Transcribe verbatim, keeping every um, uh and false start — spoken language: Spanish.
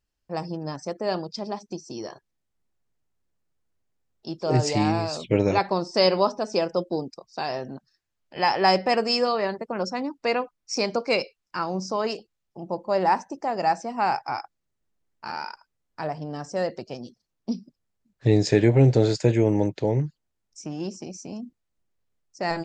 La gimnasia te da mucha elasticidad y Eh, Sí, todavía es verdad. la conservo hasta cierto punto. O sea, no- la, la he perdido obviamente con los años, pero siento que aún soy un poco elástica gracias a, a, a, a la gimnasia de pequeñita. En serio, pero entonces te ayudó un montón. Sí, sí, sí. O sea,